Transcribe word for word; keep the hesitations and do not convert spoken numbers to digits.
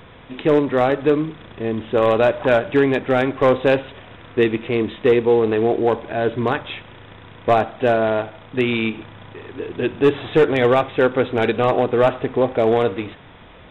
kiln dried them, and so that uh, during that drying process they became stable and they won't warp as much. But uh, the, the this is certainly a rough surface, and I did not want the rustic look. I wanted these